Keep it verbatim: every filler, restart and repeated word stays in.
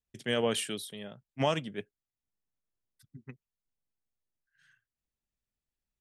Gitmeye başlıyorsun ya. Kumar gibi.